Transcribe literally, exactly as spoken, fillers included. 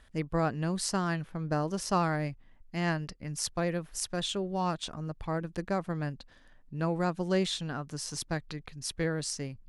They brought no sign from Baldassare, and, in spite of special watch on the part of the government, no revelation of the suspected conspiracy.